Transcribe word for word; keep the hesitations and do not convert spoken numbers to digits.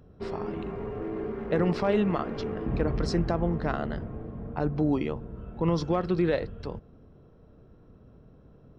File. Era un file immagine che rappresentava un cane, al buio, con uno sguardo diretto.